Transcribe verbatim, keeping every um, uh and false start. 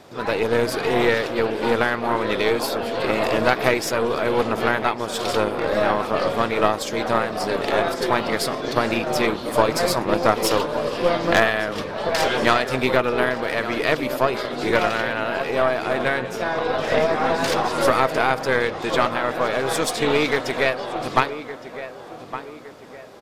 That you lose, you, you, you learn more when you lose. In, in that case, I, I wouldn't have learned that much because uh, you know I've, I've only lost three times in, in twenty or something, twenty-two fights or something like that. So, um, you know, I think you got to learn with every every fight. You got to learn. And, you know, I, I learned for after after the John Howard fight. I was just too eager to get the back.